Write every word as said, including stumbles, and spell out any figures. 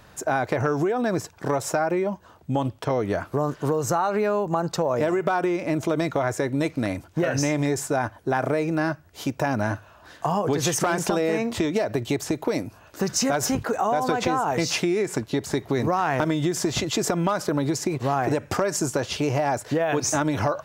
Uh, okay, her real name is Rosario Montoya. Ro Rosario Montoya. Everybody in flamenco has a nickname. Yes. Her name is uh, La Reina Gitana. Oh, which does this translates to, yeah, the Gypsy Queen. The Gypsy Queen, oh that's my gosh. She is a Gypsy Queen. Right. I mean, you see, she, she's a monster. I mean, you see right. the presence that she has. Yes. With, I mean, her